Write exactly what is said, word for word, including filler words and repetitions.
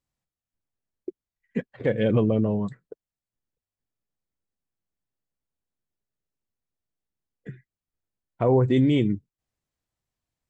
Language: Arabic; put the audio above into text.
يلا الله ينور. هو تنين.